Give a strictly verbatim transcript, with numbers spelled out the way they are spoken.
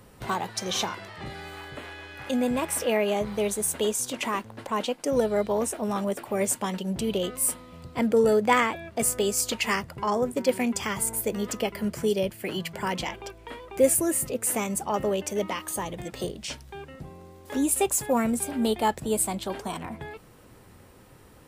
product to the shop. In the next area, there's a space to track project deliverables along with corresponding due dates, and below that, a space to track all of the different tasks that need to get completed for each project. This list extends all the way to the back side of the page. These six forms make up the Essential Planner.